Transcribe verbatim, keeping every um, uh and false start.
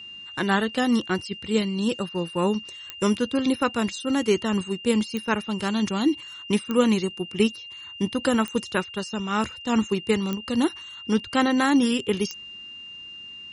Anaraka ny antsiprian'ny vaovao. Eo amin'ny tontolon'ny fampandrosoana dia tany vohim-peno sy farafangana androany ny filohan'ny Repoblika. Nitokana foto-drafitrasa maro tany vohim-peno manokana notokanana ny